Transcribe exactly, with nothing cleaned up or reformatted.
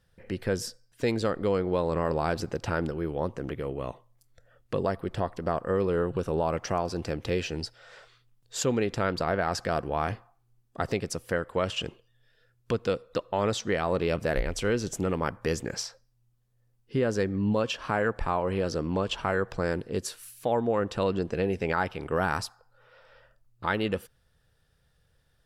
because things aren't going well in our lives at the time that we want them to go well. But like we talked about earlier with a lot of trials and temptations, so many times I've asked God why. I think it's a fair question. But the, the honest reality of that answer is it's none of my business. He has a much higher power. He has a much higher plan. It's far more intelligent than anything I can grasp. I need to